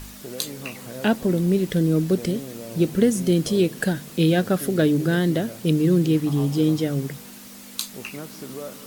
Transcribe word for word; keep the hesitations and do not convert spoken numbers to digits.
Apollo Milton Obote ye pulezidenti yekka eyakafuga Uganda emirundi ebiri egy'enjawulo.